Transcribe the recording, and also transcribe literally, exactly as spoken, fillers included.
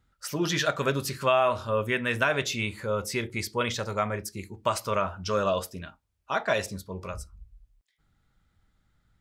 Slúžiš ako vedúci chvál v jednej z najväčších cirkví v Spojených štátoch amerických u pastora Joela Ostina. Aká je s ním spolupráca?